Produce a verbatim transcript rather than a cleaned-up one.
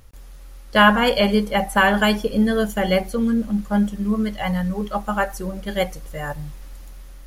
Dabei erlitt er zahlreiche innere Verletzungen und konnte nur mit einer Notoperation gerettet werden.